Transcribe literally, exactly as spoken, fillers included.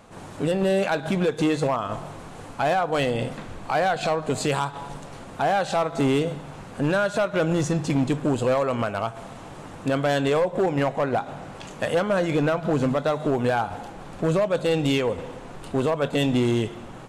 ne alqibla te so aya boy aya shartu siha aya sharti na shartu ni sinting ti ku so yawla manara namba ne yo ko mi yokolla yama yiga nan pu zan batal ko mi ya pu zo baten di yo pu zo baten di